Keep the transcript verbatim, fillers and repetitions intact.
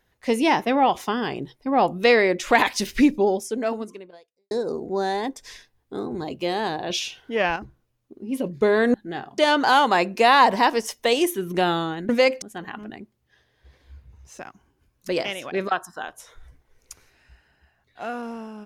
Because, yeah, they were all fine. They were all very attractive people. So no one's going to be like, oh, what? Oh, my gosh. Yeah. He's a burn. No. Dumb. Oh, my God. Half his face is gone. Vic. That's not happening. So. But yes, anyway. We have lots of thoughts. Uh,